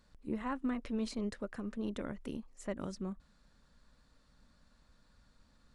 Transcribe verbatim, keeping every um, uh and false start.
You have my permission to accompany Dorothy, said Ozma.